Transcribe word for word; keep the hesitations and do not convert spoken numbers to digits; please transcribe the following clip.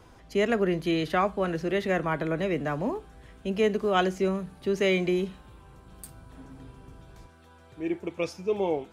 చీరల గురించి shop owner Suresh గారి మాటల్లోనే విందాము. ఇంకెందుకు ఆలస్యం, చూసేయండి. మీరు ఇప్పుడు ప్రస్తుతము